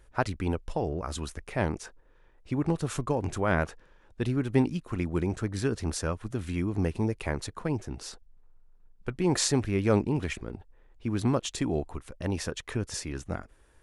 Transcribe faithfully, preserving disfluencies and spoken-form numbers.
Had he been a Pole, as was the Count, he would not have forgotten to add that he would have been equally willing to exert himself with the view of making the Count's acquaintance. But being simply a young Englishman, he was much too awkward for any such courtesy as that.